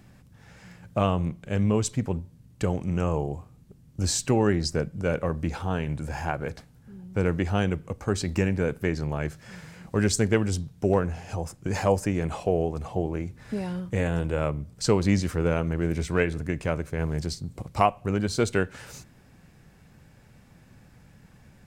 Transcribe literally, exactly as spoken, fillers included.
Um, and most people don't know the stories that, that are behind the habit, mm-hmm. that are behind a, a person getting to that phase in life, mm-hmm. or just think they were just born health, healthy and whole and holy. Yeah. And um, so it was easy for them. Maybe they're just raised with a good Catholic family, just pop religious sister.